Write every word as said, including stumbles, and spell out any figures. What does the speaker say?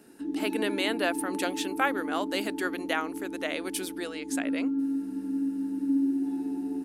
Peg and Amanda from Junction Fiber Mill, they had driven down for the day, which was really exciting.